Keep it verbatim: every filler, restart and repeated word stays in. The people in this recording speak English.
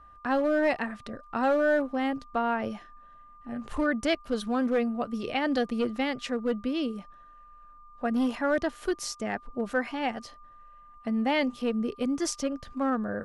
Hour after hour went by, and poor Dick was wondering what the end of the adventure would be, when he heard a footstep overhead, and then came the indistinct murmur